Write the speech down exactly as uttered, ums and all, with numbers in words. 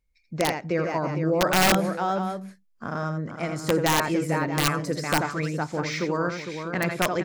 that there that are there more of, of um, and so that is an amount of suffering for sure. And I felt like